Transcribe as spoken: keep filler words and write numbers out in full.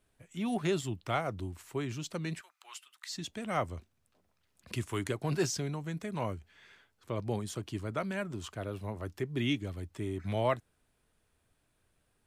E o resultado foi justamente o oposto do que se esperava, que foi o que aconteceu em noventa e nove. Você fala, bom, isso aqui vai dar merda, os caras vão vai ter briga, vai ter morte.